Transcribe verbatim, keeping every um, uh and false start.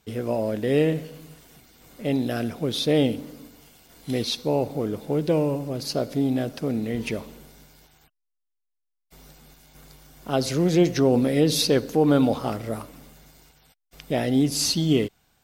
واله ان الحسین مصباح الهدی و سفینة النجاة. از روز جمعه سوم محرم، یعنی سی